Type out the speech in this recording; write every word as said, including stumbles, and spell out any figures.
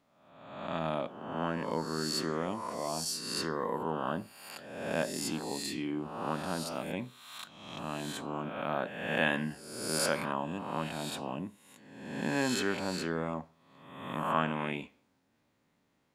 uh, one over zero cross zero over one. That is equal to one times nothing times one, uh, then the second element, one times one, and then zero times zero, and finally